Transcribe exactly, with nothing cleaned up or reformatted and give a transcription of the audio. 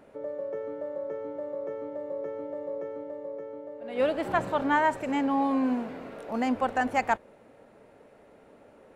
Bueno, yo creo que estas jornadas tienen un, una importancia capital.